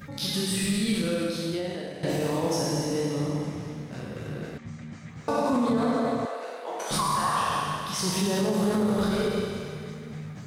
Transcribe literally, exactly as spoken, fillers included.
qui te suivent, euh, qui viennent à des conférences, à des événements. Euh, combien, en pourcentage, qui sont finalement vraiment prêts